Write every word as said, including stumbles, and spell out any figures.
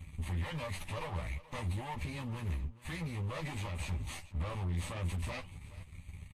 For your next getaway, like European women, premium luggage options, battery side to top,